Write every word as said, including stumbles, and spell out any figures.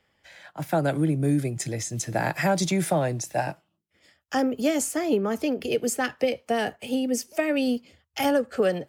I found that really moving to listen to that. How did you find that? Um, yeah, same. I think it was that bit that he was very eloquent